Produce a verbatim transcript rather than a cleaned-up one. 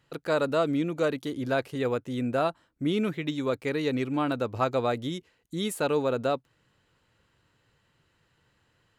ಸರ್ಕಾರದ ಮೀನುಗಾರಿಕೆ ಇಲಾಖೆಯ ವತಿಯಿಂದ ಮೀನು ಹಿಡಿಯುವ ಕೆರೆಯ ನಿರ್ಮಾಣದ ಭಾಗವಾಗಿ ಈ ಸರೋವರದ